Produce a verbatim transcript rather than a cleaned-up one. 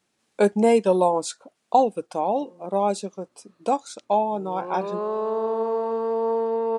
It Nederlânsk alfetal reizget dochs ôf nei Argentinje.